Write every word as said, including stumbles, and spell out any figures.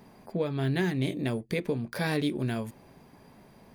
kuwa manane na upepo mkali una